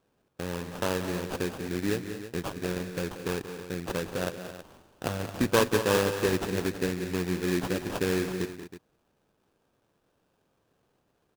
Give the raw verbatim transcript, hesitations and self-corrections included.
and find me on social media, Instagram, Facebook, things like that. Uh, keep up with our updates and everything, the movie release episodes.